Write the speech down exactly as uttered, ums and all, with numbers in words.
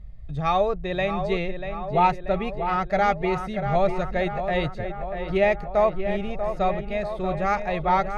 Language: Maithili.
सुझाव देलनि जे वास्तविक आँकड़ा बेसी भऽ सकैत अछि, किएक तँ पीड़ित सभकेँ सोझा अयबाक